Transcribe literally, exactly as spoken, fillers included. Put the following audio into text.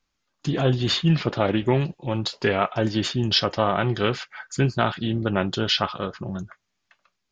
Die Aljechin-Verteidigung und der Aljechin-Chattar-Angriff sind nach ihm benannte Schacheröffnungen.